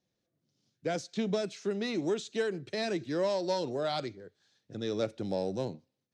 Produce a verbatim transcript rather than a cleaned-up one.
That's too much for me. We're scared and panicked. You're all alone. We're out of here. And they left him all alone.